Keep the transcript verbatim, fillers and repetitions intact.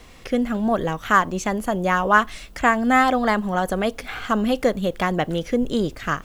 ขึ้นทั้งหมดแล้วค่ะดิฉันสัญญาว่าครั้งหน้าโรงแรมของเราจะไม่ทำให้เกิดเหตุการณ์แบบนี้ขึ้นอีกค่ะ